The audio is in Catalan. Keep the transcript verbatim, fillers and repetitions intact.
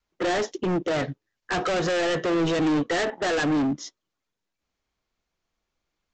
contrast intern, a causa de l'heterogeneïtat d'elements.